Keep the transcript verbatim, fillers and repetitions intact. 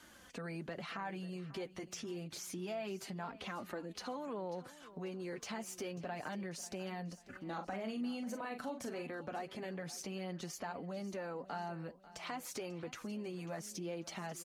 Three, but how do you get the T H C A to not count for the total when you're testing? But I understand, not by any means am I a cultivator, but I can understand just that window of testing between the U S D A test